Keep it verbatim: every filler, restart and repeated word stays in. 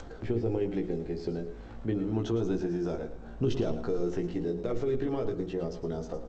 Și o să mă implic în chestiune. Bine, mulțumesc de sesizare. Nu știam că se închide, de altfel e prima dată când cineva spune asta.